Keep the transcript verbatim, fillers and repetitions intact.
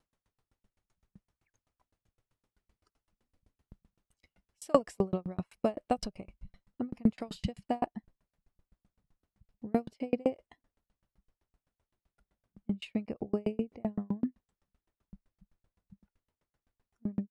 Still looks a little rough, but that's okay. I'm gonna control shift that, rotate it, and shrink it way down. I'm gonna